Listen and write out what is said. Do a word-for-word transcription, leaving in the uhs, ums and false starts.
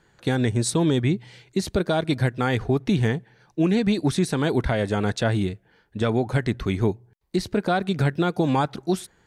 क्या अन्य हिस्सों में भी इस प्रकार की घटनाएं होती हैं, उन्हें भी उसी समय उठाया जाना चाहिए जब वो घटित हुई हो। इस प्रकार की घटना को मात्र उस